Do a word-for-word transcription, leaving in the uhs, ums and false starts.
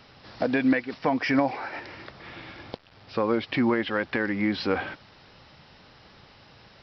I did make it functional. So there's two ways right there to use the